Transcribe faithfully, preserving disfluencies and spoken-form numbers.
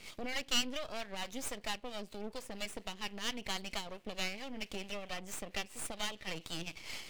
उन्होंने केंद्र और राज्य सरकार पर मजदूरों को समय से बाहर ना निकालने का आरोप लगाया है। उन्होंने केंद्र और राज्य सरकार से सवाल खड़े किए हैं।